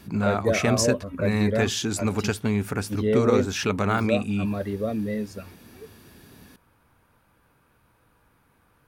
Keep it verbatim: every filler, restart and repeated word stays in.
na osiemset, też z nowoczesną infrastrukturą, ze szlabanami i